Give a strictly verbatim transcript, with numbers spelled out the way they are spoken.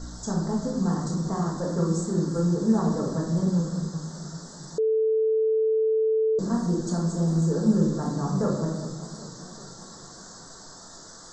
trong cách thức mà chúng ta vẫn đối xử với những loài động vật nhân. Khác biệt trong gen giữa người và nhóm động vật.